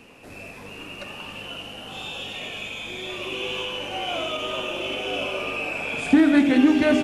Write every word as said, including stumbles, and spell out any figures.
Excuse me, can you get